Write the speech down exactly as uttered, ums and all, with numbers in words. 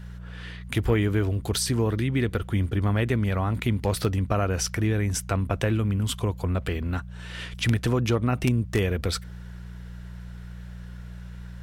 Che poi avevo un corsivo orribile, per cui in prima media mi ero anche imposto ad imparare a scrivere in stampatello minuscolo con la penna. Ci mettevo giornate intere per scrivere